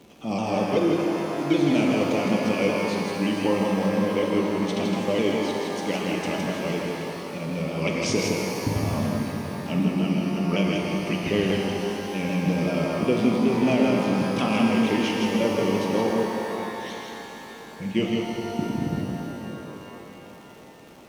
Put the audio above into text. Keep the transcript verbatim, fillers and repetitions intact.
Uh, but it doesn't matter what time it's out. It's three, four in the morning, whatever. It's time to fight. It's, it's got to be time to fight. And uh, like I said, um, I'm, I'm, I'm ready, I'm prepared. And uh, it doesn't, it doesn't matter if it's time, location, whatever. Let's go. Thank you.